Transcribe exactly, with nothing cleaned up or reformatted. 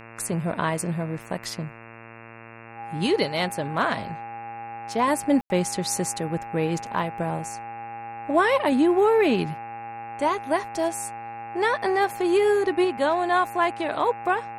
fixing her eyes on her reflection. You didn't answer mine. Jasmine faced her sister with raised eyebrows. Why are you worried? Dad left us. Not enough for you to be going off like your Oprah.